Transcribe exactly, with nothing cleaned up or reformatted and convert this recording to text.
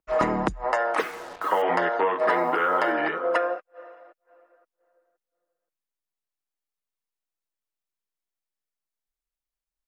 Call me fucking daddy.